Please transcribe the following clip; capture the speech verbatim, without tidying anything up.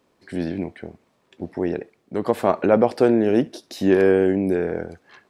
exclusive, donc euh, vous pouvez y aller. Donc enfin, la Burton Lyric, qui est une des